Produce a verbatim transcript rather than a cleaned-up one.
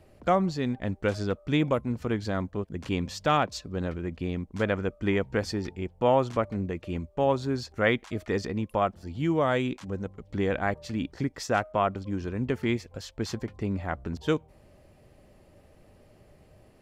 comes in and presses a play button, for example, the game starts. Whenever the game, whenever the player presses a pause button, the game pauses, right? If there's any part of the U I, when the player actually clicks that part of the user interface, a specific thing happens. So